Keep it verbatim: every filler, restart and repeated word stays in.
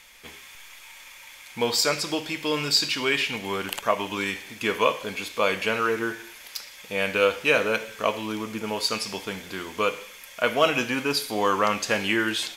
Most sensible people in this situation would probably give up and just buy a generator. And uh, yeah, that probably would be the most sensible thing to do. But I've wanted to do this for around ten years.